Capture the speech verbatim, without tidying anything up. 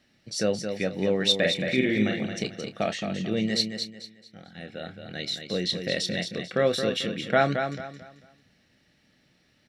Still, if you have a lower spec computer, you might want to take a little caution when doing this. Uh, I have a, a nice blazing fast MacBook Pro, so it shouldn't be a problem.